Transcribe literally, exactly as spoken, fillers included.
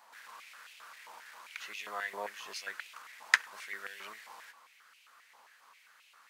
Choose your language, just like the free version.